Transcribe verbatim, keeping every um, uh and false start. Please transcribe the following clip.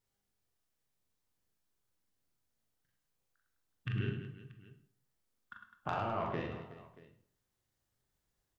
Ujú. Ah, ok.